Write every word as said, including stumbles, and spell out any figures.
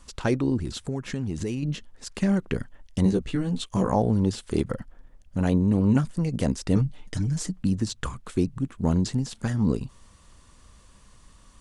His title, his fortune, his age, his character, and his appearance are all in his favor, and I know nothing against him, unless it be this dark fate which runs in his family.